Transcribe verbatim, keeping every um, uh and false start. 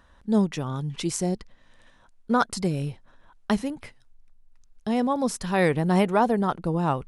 "No, John," she said. "Not today. I think I am almost tired, and I had rather not go out.